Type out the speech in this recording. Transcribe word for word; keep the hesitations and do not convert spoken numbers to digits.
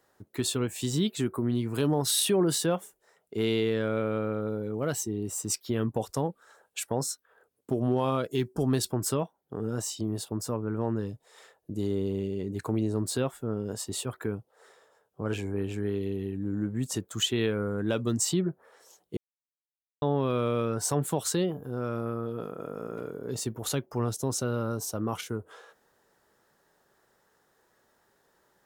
que sur le physique. Je communique vraiment sur le surf. Et euh, voilà, c'est, c'est ce qui est important, je pense, pour moi et pour mes sponsors. Voilà, si mes sponsors veulent vendre des, des, des combinaisons de surf, euh, c'est sûr que voilà, je vais, je vais, le, le but, c'est de toucher euh, la bonne cible. Et sans, euh, sans me forcer. Euh, et c'est pour ça que pour l'instant, ça, ça marche.